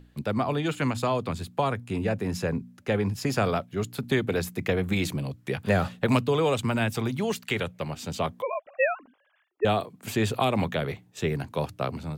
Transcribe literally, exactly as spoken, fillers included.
Mä olin just viemässä auton siis parkkiin, jätin sen, kävin sisällä, just se tyypillisesti kävin viisi minuuttia. Ja, ja kun mä tulin ulos, mä näin, että se oli just kirjoittamassa sen sakkolapun. Ja siis Armo kävi siinä kohtaa, kun mä sanoin,